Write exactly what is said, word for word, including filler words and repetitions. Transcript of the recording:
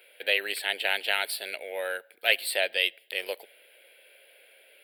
Would they re-sign John Johnson, or, like you said, they, they look